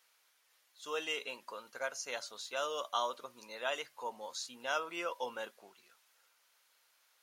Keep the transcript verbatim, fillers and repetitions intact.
Suele encontrarse asociado a otros minerales como cinabrio o mercurio.